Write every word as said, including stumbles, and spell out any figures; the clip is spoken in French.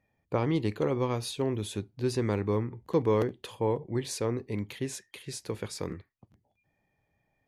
Parmi les collaborations de ce deuxième album, Cowboy, Tro, Wilson et Kris Kristofferson.